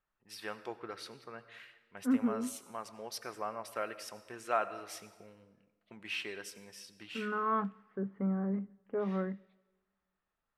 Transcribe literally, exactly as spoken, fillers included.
desviando um pouco do assunto, né? Mas tem uhum. umas, umas moscas lá na Austrália que são pesadas, assim, com, com bicheira, assim, nesses bichos. Nossa senhora, que horror.